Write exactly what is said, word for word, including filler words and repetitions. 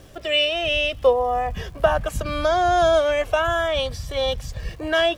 three, four, buckle some more, five, six, Nike